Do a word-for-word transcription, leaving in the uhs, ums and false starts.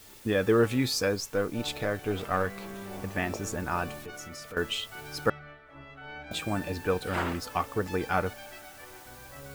Yeah, the review says, though, each character's arc advances in odd fits and spurts. Spurts. Each one is built around these awkwardly out of